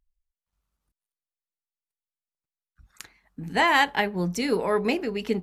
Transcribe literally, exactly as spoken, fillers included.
That I will do, or maybe we can